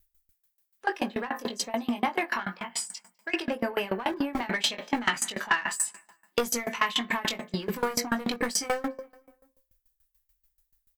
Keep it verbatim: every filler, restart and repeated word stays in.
Book Interrupted is running another contest. We're giving away a one-year membership to Masterclass. Is there a passion project you've always wanted to pursue?